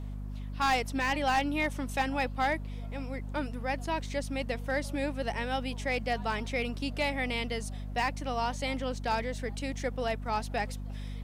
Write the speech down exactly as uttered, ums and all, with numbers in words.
Hi, it's Maddie Lyden here from Fenway Park, and we're, um, the Red Sox just made their first move of the M L B trade deadline, trading Kike Hernandez back to the Los Angeles Dodgers for two triple A prospects.